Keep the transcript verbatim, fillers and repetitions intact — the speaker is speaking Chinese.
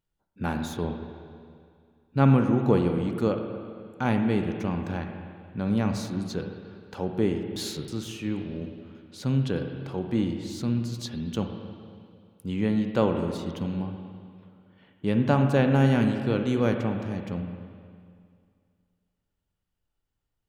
难说。那么如果有一个暧昧的状态，能让死者投被死之虚无，生者投必生之沉重，你愿意逗留其中吗？严当在那样一个例外状态中，